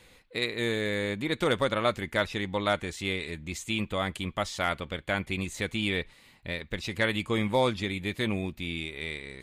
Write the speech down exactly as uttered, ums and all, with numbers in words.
Eh, eh, direttore, poi tra l'altro il carcere di Bollate si è eh, distinto anche in passato per tante iniziative eh, per cercare di coinvolgere i detenuti, eh,